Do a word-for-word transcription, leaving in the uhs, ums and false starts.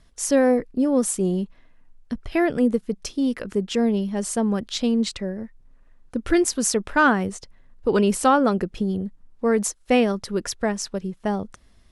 Sir, you will see. Apparently the fatigue of the journey has somewhat changed her." The prince was surprised, but when he saw Longue Epine, words failed to express what he felt.